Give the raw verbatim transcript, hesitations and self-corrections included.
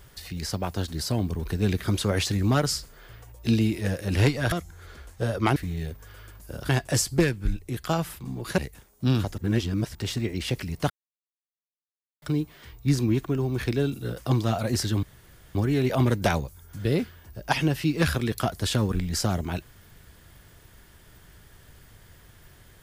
في سبعة عشر ديسمبر وكذلك خمسة وعشرين مارس اللي الهيئة معنا في أسباب الإيقاف خارجة خاطر بنجم مثل تشريعي شكلي تقني يلزم يكمله من خلال أمضاء رئيس الجمهورية لأمر الدعوة. بي؟ احنا في آخر لقاء تشاوري اللي صار مع